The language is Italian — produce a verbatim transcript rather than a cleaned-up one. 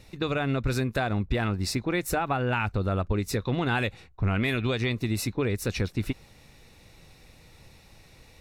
dovranno presentare un piano di sicurezza avallato dalla Polizia Comunale con almeno due agenti di sicurezza certificati.